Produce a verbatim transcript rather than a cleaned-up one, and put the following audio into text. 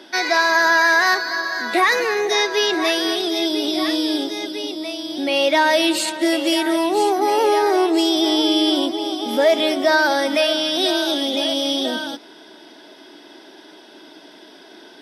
ढंग भी नहीं मेरा इश्क भी रूमी वर्गा नहीं।